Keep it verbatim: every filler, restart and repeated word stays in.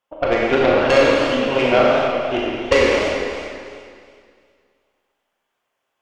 avec deux d'entre elles, Victorina et Taylor.